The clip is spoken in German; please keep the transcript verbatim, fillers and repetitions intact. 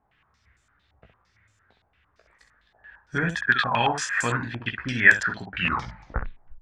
Hört bitte auf, von Wikipedia zu kopieren.